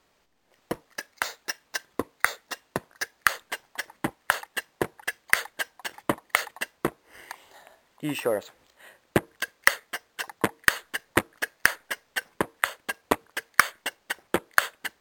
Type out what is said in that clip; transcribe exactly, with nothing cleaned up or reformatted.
И еще раз.